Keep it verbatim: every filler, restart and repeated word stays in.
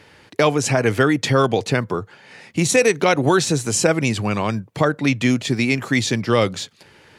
Elvis had a very terrible temper. He said it got worse as the seventies went on, partly due to the increase in drugs.